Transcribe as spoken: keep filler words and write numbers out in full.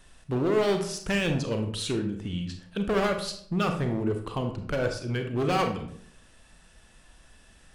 The world stands on absurdities, and perhaps nothing would have come to pass in it without them.